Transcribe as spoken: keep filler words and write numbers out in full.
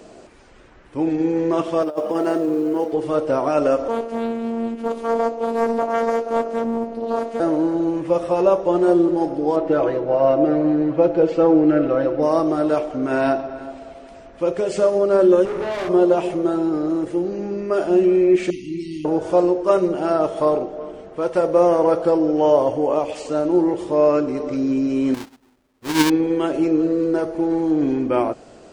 ثم خلقنا النطفة علقة فخلقنا العلقة مضغة فخلقنا المضغة عظاما فكسونا العظام لحما فكسونا العظام لحما ثم أنشأناه خلقا آخر فتبارك الله أحسن الخالقين. ثم إنكم بعد